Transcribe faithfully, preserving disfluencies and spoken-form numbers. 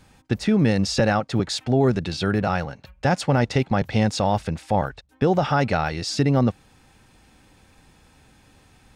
The two men set out to explore the deserted island. That's when I take my pants off and fart. Bill the high guy is sitting on the